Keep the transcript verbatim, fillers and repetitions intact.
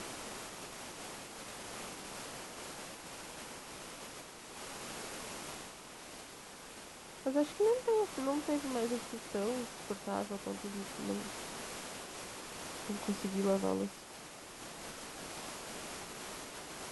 Mas acho que não, tem, não teve mais esse tão desconfortável quanto isso, não, não consegui lavá-las.